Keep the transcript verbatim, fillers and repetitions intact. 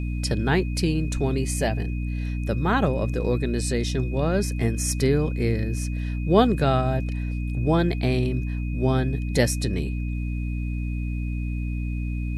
to nineteen twenty-seven. The motto of the organization was and still is one God, one aim, one destiny.